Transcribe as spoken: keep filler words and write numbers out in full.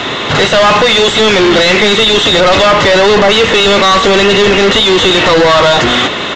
ये सब आपको यूसी में मिल रहे हैं। इनके नीचे यूसी लिख रहा है तो आप कह रहे हो भाई ये फ्री में कहाँ से मिलेंगे, जब इनके नीचे यूसी लिखा हुआ आ रहा है।